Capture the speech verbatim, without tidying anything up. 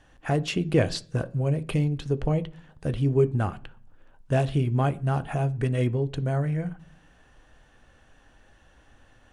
Had she guessed that when it came to the point that he would not, that he might not have been able to marry her?